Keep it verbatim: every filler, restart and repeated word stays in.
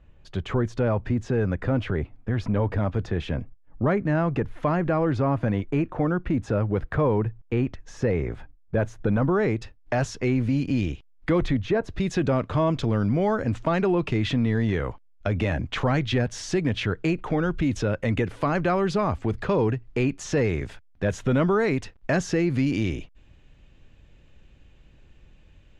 Detroit-style pizza in the country. There's no competition. Right now, get five dollars off any eight-corner pizza with code eight save. That's the number eight, S A V E. Go to jets pizza dot com to learn more and find a location near you. Again, try Jet's signature eight-corner pizza and get five dollars off with code eight save. That's the number eight, S A V E.